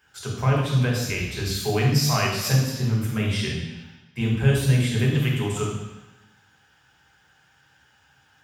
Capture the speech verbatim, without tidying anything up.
to private investigators for inside sensitive information, the impersonation of individuals